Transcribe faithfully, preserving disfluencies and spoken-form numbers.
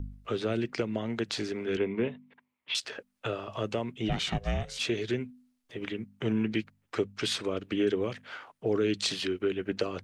Özellikle manga çizimlerinde işte e, adam yaşadığı şehrin ne bileyim ünlü bir köprüsü var, bir yeri var. Orayı çiziyor böyle bir dağ